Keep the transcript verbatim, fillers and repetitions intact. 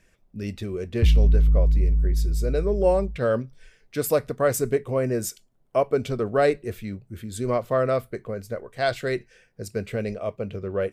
lead to additional difficulty increases. And in the long term, just like the price of Bitcoin is up and to the right, if you if you zoom out far enough, Bitcoin's network hash rate has been trending up and to the right